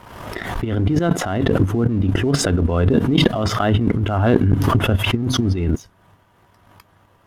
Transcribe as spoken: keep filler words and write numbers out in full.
Während dieser Zeit wurden die Klostergebäude nicht ausreichend unterhalten und verfielen zusehends.